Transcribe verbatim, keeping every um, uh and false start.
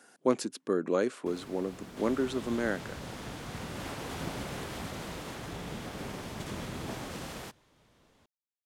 Once its bird life was one of the wonders of America.